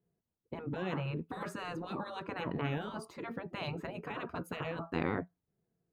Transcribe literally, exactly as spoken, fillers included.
embodied versus what we're looking at now is two different things. And he kind of puts that out there.